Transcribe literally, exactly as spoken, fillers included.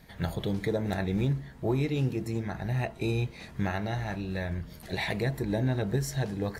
ناخدهم كده من على اليمين. ويرنج دي معناها ايه؟ معناها الحاجات اللي انا لابسها دلوقتي